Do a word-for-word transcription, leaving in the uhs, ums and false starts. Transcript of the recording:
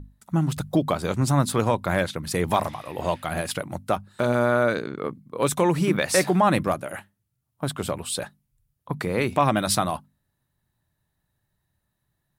Mä en muista kuka se. Jos mä sanon, että se oli Håkan Hellström, se ei varmaan ollut Håkan Hellström, mutta... Öö, olisiko ollut Hives? Ei kun Money Brother. Olisiko se ollut se? Okei. Okay. Paha mennä sanoa.